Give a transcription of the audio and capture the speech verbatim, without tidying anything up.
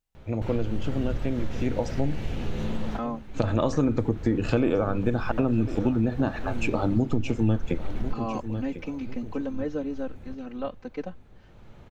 احنا ما كناش بنشوف النايت كينج كتير اصلا. اه فاحنا اصلا انت كنت خالق عندنا حاله من الفضول ان احنا احنا هنشوف هنموت ونشوف النايت كينج، هنموت اه ونشوف النايت والنايت كينج. كينج كان كل ما يظهر يظهر يظهر لقطة كده